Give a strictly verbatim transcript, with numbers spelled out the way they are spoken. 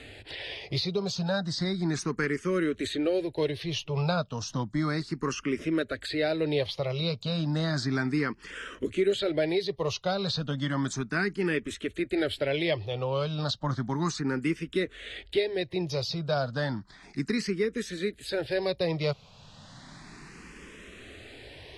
Η σύντομη συνάντηση έγινε στο περιθώριο της Συνόδου Κορυφής του ΝΑΤΟ, στο οποίο έχει προσκληθεί μεταξύ άλλων η Αυστραλία και η Νέα Ζηλανδία. Ο κύριος Αλμπανίζη προσκάλεσε τον κύριο Μητσοτάκη να επισκεφτεί την Αυστραλία, ενώ ο Έλληνας πρωθυπουργός συναντήθηκε και με την Τζασίντα Αρντέν. Οι τρεις ηγέτες συζήτησαν θέματα ενδιαφέροντα